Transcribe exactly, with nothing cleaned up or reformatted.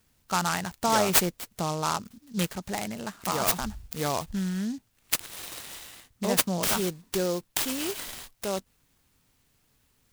kanaina tai sitten tuolla mikroplanella raastan. Joo. Joo. Mm. Mitäs muuta? Okidoki. Tot...